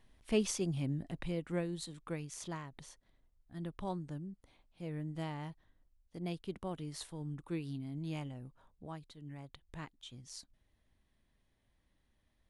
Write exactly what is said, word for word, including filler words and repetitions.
Facing him appeared rows of grey slabs, and upon them, here and there, the naked bodies formed green and yellow, white and red patches.